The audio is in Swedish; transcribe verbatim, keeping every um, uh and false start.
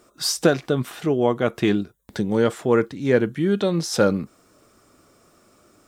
ställt en fråga till och jag får ett erbjudande sen